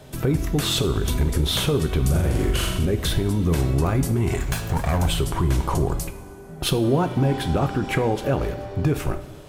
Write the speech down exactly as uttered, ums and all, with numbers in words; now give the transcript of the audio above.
Faithful service and conservative values makes him the right man for our Supreme Court. So what makes Doctor Charles Elliott different?